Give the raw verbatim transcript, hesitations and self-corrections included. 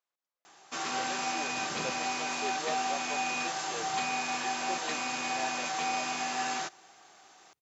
Le même jour, la section suédoise remporte deux sièges, les premiers du mouvement international.